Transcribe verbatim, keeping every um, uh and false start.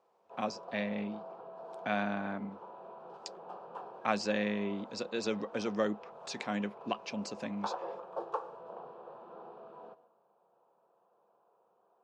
as a um, as a as a as a as a rope to kind of latch onto things.